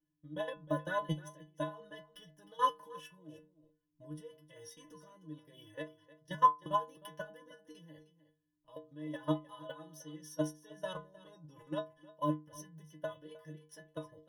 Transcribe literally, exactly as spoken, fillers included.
मैं बता नहीं सकता मैं कितना खुश हूँ। मुझे एक ऐसी दुकान मिल गई है जहाँ पुरानी किताबें मिलती हैं। अब मैं यहाँ आराम से सस्ते दामों में दुर्लभ और प्रसिद्ध किताबें खरीद सकता हूँ।